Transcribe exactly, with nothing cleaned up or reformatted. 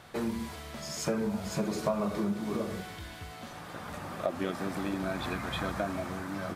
Jsem se dostal na tu hru. A byl jsem zlý, ne, že došel tam na volně.